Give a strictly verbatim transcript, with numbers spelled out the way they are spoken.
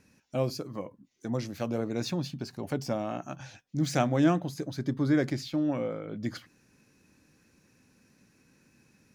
Alors ça va et moi je vais faire des révélations aussi parce qu'en fait c'est un un nous c'est un moyen qu'on s'est on s'était posé la question, heu, d'explo